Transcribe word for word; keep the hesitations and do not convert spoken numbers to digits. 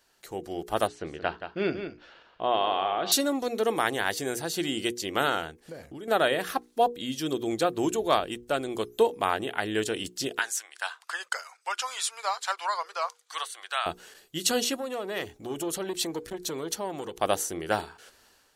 교부받았습니다. 음. 어, 아시는 분들은 많이 아시는 사실이겠지만 네. 우리나라에 합법 이주 노동자 노조가 있다는 것도 많이 알려져 있지 않습니다. 그러니까요. 멀쩡히 있습니다. 잘 돌아갑니다. 그렇습니다. 이천십오 년에 노조 설립신고 필증을 처음으로 받았습니다.